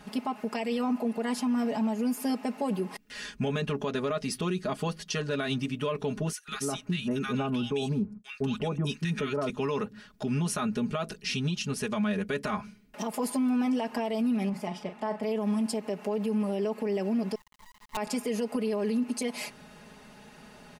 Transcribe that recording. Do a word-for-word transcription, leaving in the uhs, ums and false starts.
Echipa cu care eu am concurat și am, am ajuns pe podium. Momentul cu adevărat istoric a fost cel de la individual compus la, la Sydney, Sydney în anul două mii, un podium, podium integral tricolor, cum nu s-a întâmplat și nici nu se va mai repeta. A fost un moment la care nimeni nu se aștepta, trei românce pe podium, locurile unu, doi. Aceste jocuri olimpice